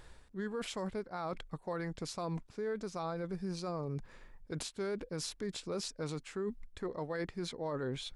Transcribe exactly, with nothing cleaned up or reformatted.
We were sorted out according to some clear design of his own, and stood as speechless as a troop to await his orders.